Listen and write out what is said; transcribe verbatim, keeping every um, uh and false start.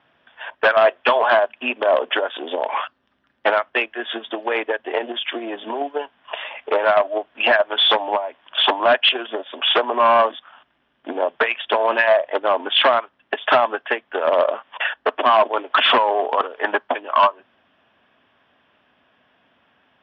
that I don't have email addresses on. And I think this is the way that the industry is moving. And I will be having some like some lectures and some seminars, you know, based on that. And um, it's trying. To, it's time to take the uh, the power and the control of the independent artist.